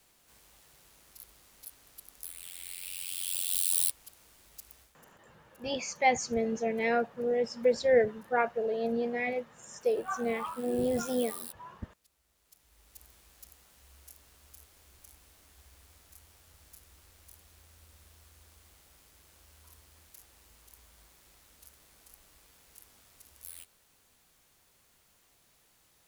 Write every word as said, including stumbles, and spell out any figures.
These specimens are now preserved properly in the United States National Museum.